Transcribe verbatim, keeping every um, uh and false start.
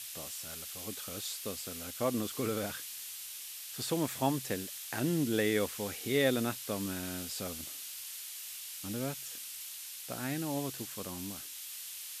oss, eller for å trøste oss, eller hva det nå skulle være. Så så vi frem til endelig å få hele netter med søvn. Men du vet, det ene overtok for det andre.